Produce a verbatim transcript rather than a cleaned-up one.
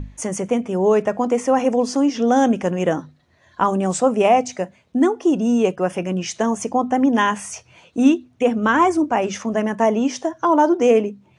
novecentos e setenta e oito, aconteceu a Revolução Islâmica no Irã. A União Soviética não queria que o Afeganistão se contaminasse e ter mais um país fundamentalista ao lado dele.